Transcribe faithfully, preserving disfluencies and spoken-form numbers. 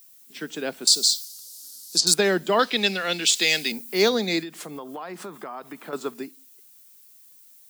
Church at Ephesus. It says, they are darkened in their understanding, alienated from the life of God because of the